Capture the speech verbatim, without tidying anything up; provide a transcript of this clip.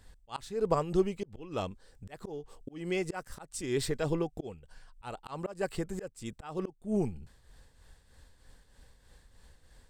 পাশের বান্ধবীকে বললাম, দেখো ওই মেয়ে যা খাচ্ছে সেটা হলো কোণ, আর আমরা যা খেতে যাচ্ছি তা হলো কুণ।